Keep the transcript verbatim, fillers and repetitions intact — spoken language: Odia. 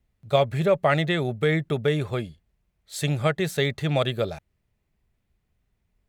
ଗଭୀର ପାଣିରେ ଉବେଇ ଟୁବେଇ ହୋଇ, ସିଂହଟି ସେଇଠି ମରିଗଲା ।